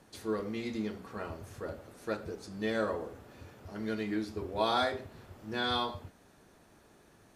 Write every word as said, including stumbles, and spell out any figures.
For a medium crown fret, a fret that's narrower. I'm going to use the wide. Now,